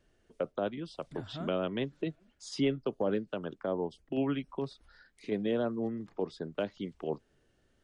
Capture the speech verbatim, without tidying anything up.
locatarios aproximadamente. Ajá. ciento cuarenta mercados públicos generan un porcentaje importante